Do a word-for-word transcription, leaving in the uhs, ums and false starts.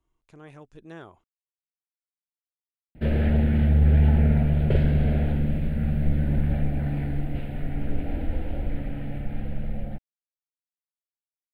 Can I help it now?